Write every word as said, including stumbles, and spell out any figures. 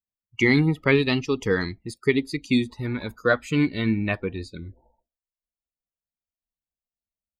During his presidential term, his critics accused him of corruption and nepotism.